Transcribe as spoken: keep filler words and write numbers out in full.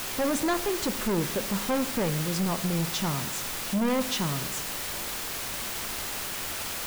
There was nothing to prove that the whole thing was not mere chance, mere chance.